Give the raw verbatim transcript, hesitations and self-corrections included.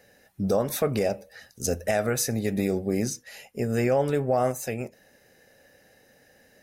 Don't forget that everything you deal with is the only one thing